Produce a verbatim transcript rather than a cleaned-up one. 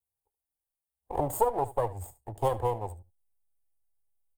In some respects, the campaign was